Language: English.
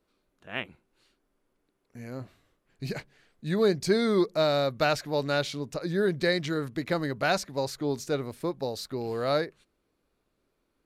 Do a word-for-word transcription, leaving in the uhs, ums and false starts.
Dang. Yeah. Yeah. You win two uh, basketball national t- – you're in danger of becoming a basketball school instead of a football school, right?